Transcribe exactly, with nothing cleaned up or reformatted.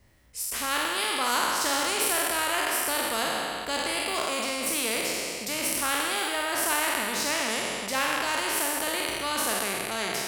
स्थानीय वा शहरी सरकारक स्तर पर कतेको एजेंसी अछि जे स्थानीय व्यवसायक विषयमे जानकारी संकलित कऽ सकैत अछि।